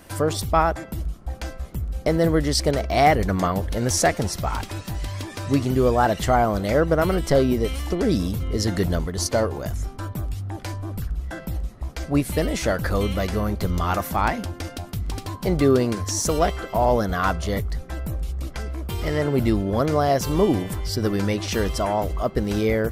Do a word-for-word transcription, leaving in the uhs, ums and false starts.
first spot, and then we're just going to add an amount in the second spot. We can do a lot of trial and error, but I'm going to tell you that three is a good number to start with. We finish our code by going to Modify and doing Select All in Object, and then we do one last move so that we make sure it's all up in the air